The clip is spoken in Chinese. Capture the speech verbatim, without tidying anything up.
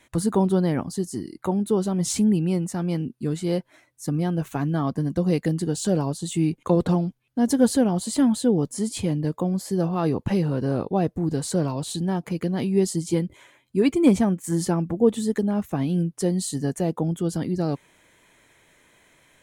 不是工作内容，是指工作上面心里面上面有些什么样的烦恼等等，都可以跟这个社劳师去沟通。那这个社劳师像是我之前的公司的话有配合的外部的社劳师，那可以跟他预约时间，有一点点像咨商，不过就是跟他反映真实的在工作上遇到的